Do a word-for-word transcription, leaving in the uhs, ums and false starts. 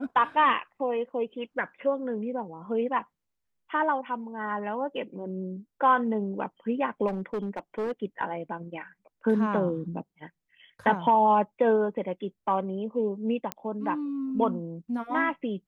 ตักอะเคยเคยคิดแบบช่วงหนึ่งที่แบบว่าเฮ้ยแบบถ้าเราทำงานแล้วก็เก็บเงินก้อนหนึ่งแบบเฮ้ยอยากลงทุนกับธุรกิจอะไรบางอย่างเพิ่มค่ะเติมแบบเนี้ยแต่ค่ะพอเจอเศรษฐกิจตอนนี้คือมีแต่คนอืแบบมบ่นเนาะหน้าซีด